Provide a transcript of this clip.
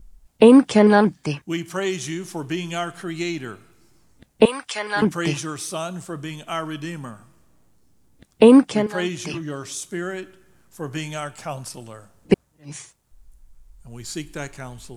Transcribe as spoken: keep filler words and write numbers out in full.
Einkennandi. We praise you for being our creator. Einkennandi. We praise your Son for being our Redeemer. Einkennandi. We praise you, your Spirit, for being our counselor. And we seek that counsel.